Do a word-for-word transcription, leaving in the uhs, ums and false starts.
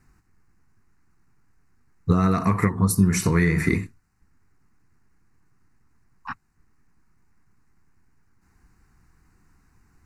لا لا، اكرم حسني مش طبيعي فيه.